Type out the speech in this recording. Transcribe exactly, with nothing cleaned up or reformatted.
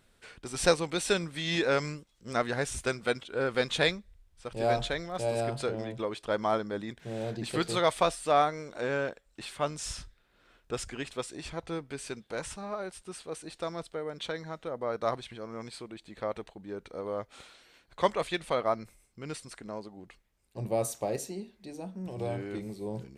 Das ist ja so ein bisschen wie, ähm, na, wie heißt es denn, Wen äh, Wencheng? Sagt dir Ja, Wencheng was? ja, Das gibt's ja, ja irgendwie, ja, glaube ich, dreimal in Berlin. ja, ja, die Ich würde Kette. sogar fast sagen, äh, ich fand's das Gericht, was ich hatte, ein bisschen besser als das, was ich damals bei Wencheng hatte, aber da habe ich mich auch noch nicht so durch die Karte probiert, aber kommt auf jeden Fall ran. Mindestens genauso gut. Und war es spicy, die Sachen, oder Nö, ging so? nö, nö.